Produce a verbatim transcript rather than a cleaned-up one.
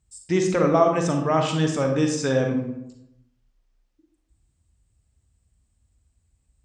this kind of loudness and brashness and this um,